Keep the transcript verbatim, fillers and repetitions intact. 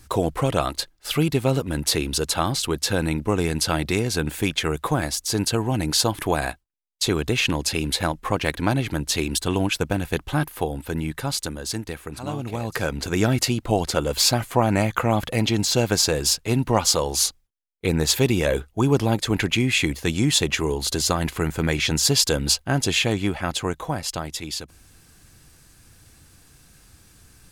Core product, three development teams are tasked with turning brilliant ideas and feature requests into running software. Two additional teams help project management teams to launch the benefit platform for new customers in different Hello markets. And welcome to the I T portal of Safran Aircraft Engine Services in Brussels. In this video, we would like to introduce you to the usage rules designed for information systems and to show you how to request I T support.